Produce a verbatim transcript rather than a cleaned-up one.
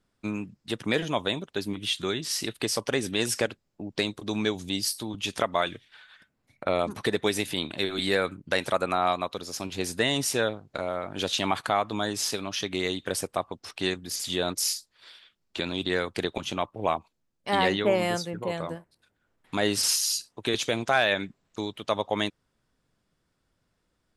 em dia primeiro de novembro de dois mil e vinte e dois, e eu fiquei só três meses, que era o tempo do meu visto de trabalho. Ah, porque depois, enfim, eu ia dar entrada na, na autorização de residência, ah, já tinha marcado, mas eu não cheguei aí para essa etapa porque eu decidi antes que eu não iria, eu queria continuar por lá. E Ah, aí eu entendo, decidi voltar. entendo. Mas o que eu ia te perguntar é, tu, tu tava comentando